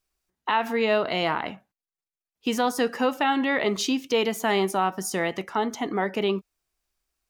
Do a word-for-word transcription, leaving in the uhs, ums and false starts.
Avrio A I. He's also co-founder and chief data science officer at the content marketing